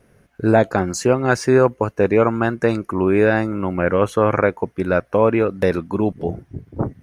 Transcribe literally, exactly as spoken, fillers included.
La canción ha sido posteriormente incluida en numerosos recopilatorios del grupo.